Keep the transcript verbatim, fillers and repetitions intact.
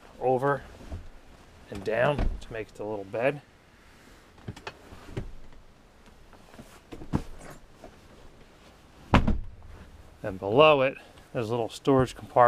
over and down to make it a little bed. And below it, there's a little storage compartment.